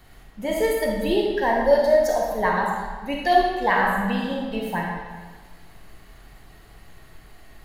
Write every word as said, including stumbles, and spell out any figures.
This is the weak convergence of class without class being defined.